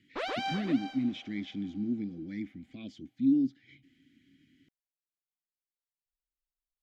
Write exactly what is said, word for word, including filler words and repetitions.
The current administration is moving away from fossil fuels